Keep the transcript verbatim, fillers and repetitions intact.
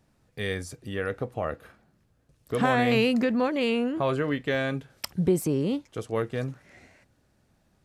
is Yerika Park. Good morning. Hi, good morning. How was your weekend? Busy. Just working?